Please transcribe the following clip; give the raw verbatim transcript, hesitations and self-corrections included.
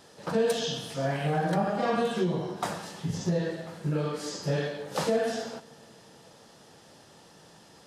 touch, final avant quart de tour. Step, lock, step, cut.